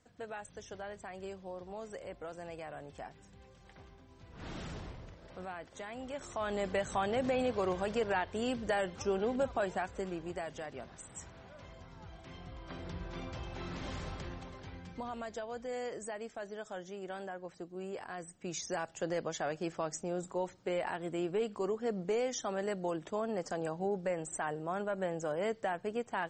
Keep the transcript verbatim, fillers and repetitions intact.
به بسته شدن تنگه هرمز ابراز نگرانی کرد. و جنگ خانه به خانه بین گروه‌های رقیب در جنوب پایتخت لیبی در جریان است. محمد جواد ظریف وزیر خارجه ایران در گفتگویی از پیش ضبط شده با شبکه فاکس نیوز گفت به عقیده وی گروه ب شامل بولتون، نتانیاهو، بن سلمان و بن زاید در پی